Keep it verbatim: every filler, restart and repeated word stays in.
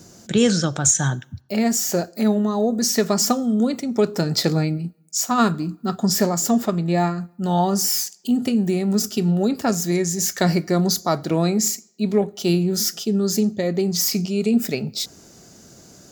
presos ao passado. Essa é uma observação muito importante, Elaine. Sabe, na constelação familiar, nós entendemos que muitas vezes carregamos padrões e bloqueios que nos impedem de seguir em frente.